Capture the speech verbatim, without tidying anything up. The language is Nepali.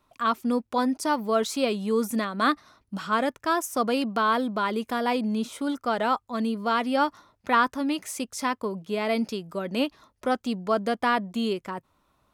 आफ्नो पन्चवर्षीय योजनामा भारतका सबै बालबालिकालाई निशुल्क र अनिवार्य प्राथमिक शिक्षाको ग्यारेन्टी गर्ने प्रतिबद्धता दिएका